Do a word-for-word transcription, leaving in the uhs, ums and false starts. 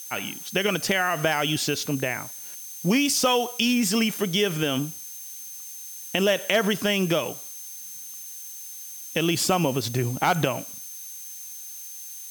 values. They're going to tear our value system down. We so easily forgive them and let everything go. At least some of us do. I don't.